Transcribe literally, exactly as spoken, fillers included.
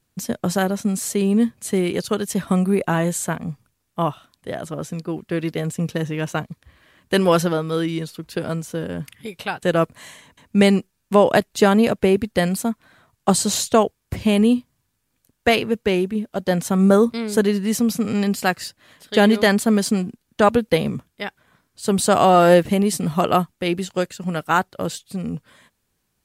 Og så er der sådan en scene til, jeg tror det er til Hungry Eyes-sangen. Åh, oh, det er altså også en god Dirty Dancing-klassiker-sang. Den må også have været med i instruktørens uh, helt klart setup. Men hvor at Johnny og Baby danser, og så står Penny bag ved Baby og danser med. Mm. Så det er ligesom sådan en slags... Trio. Johnny danser med sådan en dobbeltdame. Ja. Som så, og Penny sådan holder Babys ryg, så hun er ret, og sådan